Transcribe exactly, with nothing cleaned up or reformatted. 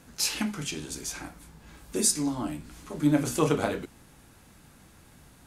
temperature does this have? This line, probably never thought about it,